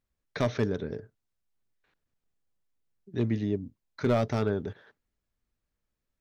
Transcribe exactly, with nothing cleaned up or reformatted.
kafeleri, ne bileyim, kıraathanede.